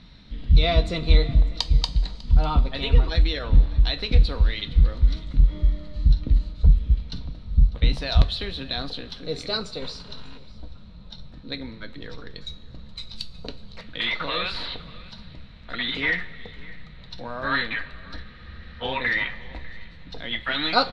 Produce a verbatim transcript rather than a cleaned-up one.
Yeah, it's in here. I don't have a camera. I think it might be a... I think it's a rage, bro. Wait, is it upstairs or downstairs? It's downstairs. I think it might be a rage. Are you close? Are you here? Where are you? Old are you? Are you friendly? Oh.